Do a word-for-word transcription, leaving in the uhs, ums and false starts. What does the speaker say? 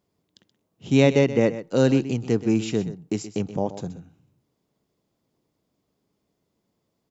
He added that early intervention is important.